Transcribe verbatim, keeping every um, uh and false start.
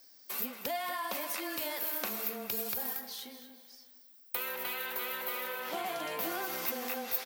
You better get together and go buy shoes. Hey, good girl.